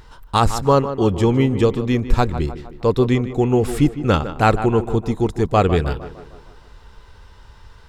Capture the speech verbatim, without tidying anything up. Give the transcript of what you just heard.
আসমান ও জমিন যতদিন থাকবে ততদিন কোনো ফিতনা তার কোনো ক্ষতি করতে পারবে না।